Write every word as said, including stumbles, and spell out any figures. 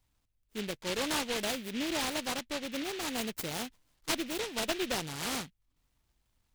இந்த கொரோனாவோட இன்னொரு ஆள வரப்போகுதுன்னு நான் நினைச்சேன். அது வெறும் வதந்திதானா?